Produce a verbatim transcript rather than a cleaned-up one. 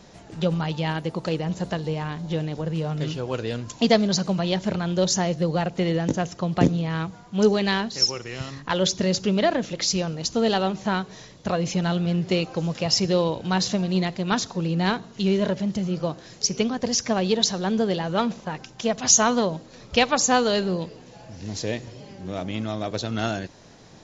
Jon Maia, de Kokai Dantza taldea. Jon, eguerdion. Kaixo, eguerdion. Y también nos acompaña Fernando Sáez de Ugarte, de Danzaz Compañía. Muy buenas. Eguerdion. A los tres. Primera reflexión. Esto de la danza tradicionalmente como que ha sido más femenina que masculina, y hoy de repente digo, si tengo a tres caballeros hablando de la danza, ¿qué ha pasado? ¿Qué ha pasado, Edu? No sé, a mí no me ha pasado nada.